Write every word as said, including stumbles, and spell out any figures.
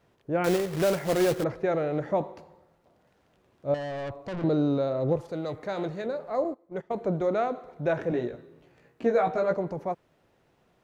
يعني لنا حرية الاختيار ان نحط طقم غرفة النوم كامل هنا او نحط الدولاب داخلية. كذا اعطيناكم تفاصيل